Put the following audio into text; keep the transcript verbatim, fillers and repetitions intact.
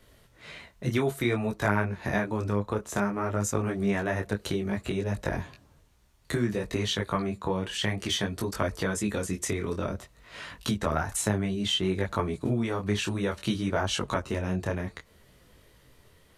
Egy jó film után elgondolkodtál már azon, hogy milyen lehet a kémek élete? Küldetések, amikor senki sem tudhatja az igazi célodat. Kitalált személyiségek, amik újabb és újabb kihívásokat jelentenek.